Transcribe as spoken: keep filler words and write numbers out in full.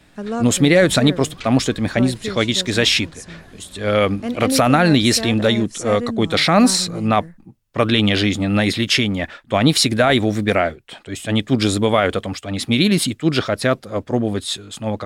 Но смиряются они просто потому, что это механизм психологической защиты. То есть, э, рационально, если им дают э, какой-то шанс на продление жизни, на излечение, то они всегда его выбирают. То есть они тут же забывают о том, что они смирились, и тут же хотят пробовать снова